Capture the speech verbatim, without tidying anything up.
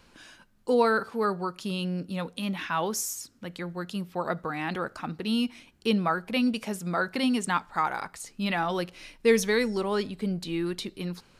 or who are working, you know, in-house, like you're working for a brand or a company in marketing, because marketing is not product, you know, like there's very little that you can do to influence